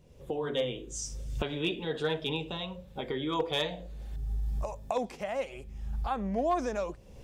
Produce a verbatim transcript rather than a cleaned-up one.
Four days. Have you eaten or drank anything? Like, are you okay? Oh, okay? I'm more than okay.